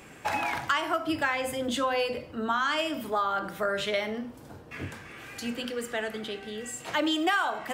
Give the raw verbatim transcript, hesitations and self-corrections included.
I hope you guys enjoyed my vlog version. Do you think it was better than J P's? I mean, no.